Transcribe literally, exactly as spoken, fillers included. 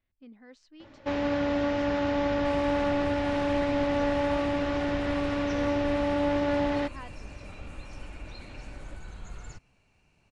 In her suite.